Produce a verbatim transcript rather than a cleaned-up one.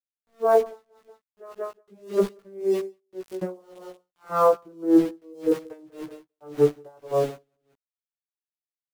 how to live independent under satellite.